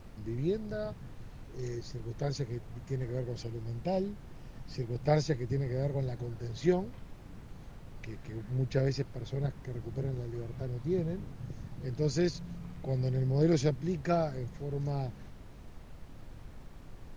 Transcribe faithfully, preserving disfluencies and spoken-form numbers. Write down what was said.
vivienda, eh, circunstancias que tienen que ver con salud mental, circunstancias que tienen que ver con la contención, que, que muchas veces personas que recuperan la libertad no tienen. Entonces, cuando en el modelo se aplica en forma